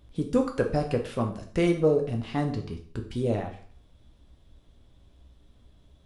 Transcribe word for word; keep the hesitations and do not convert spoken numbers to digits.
He took the packet from the table and handed it to Pierre.